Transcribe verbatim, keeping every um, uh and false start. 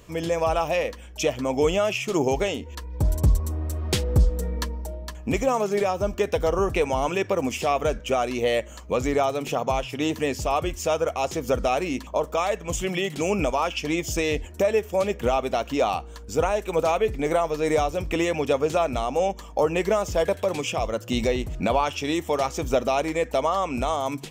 मिलने वाला है। चहमगोइयां शुरू हो गईं। निगरान वजीर आजम के तकर्रुर के मामले पर मुशावरत जारी है। वजीर आजम शहबाज शरीफ ने साबिक सदर आसिफ जरदारी और कायद मुस्लिम लीग नून नवाज शरीफ से टेलीफोनिक राबिता किया। जराये के मुताबिक निगरान वजीर आजम के लिए मुजवजा नामों और निगरान सेटअप पर मुशावरत की गई। नवाज शरीफ और आसिफ जरदारी ने तमाम नाम